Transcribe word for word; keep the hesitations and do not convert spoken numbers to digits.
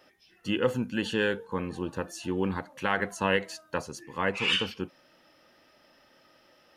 Die öffentliche Konsultation hat klar gezeigt, dass es breite Unterstützung